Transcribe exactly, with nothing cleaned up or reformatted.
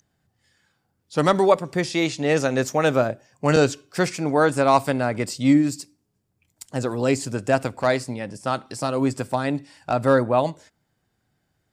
So remember what propitiation is, and it's one of a, one of those Christian words that often uh, gets used as it relates to the death of Christ, and yet it's not, it's not always defined uh, very well.